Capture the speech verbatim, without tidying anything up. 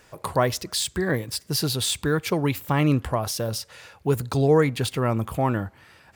Christ experienced. This is a spiritual refining process with glory just around the corner.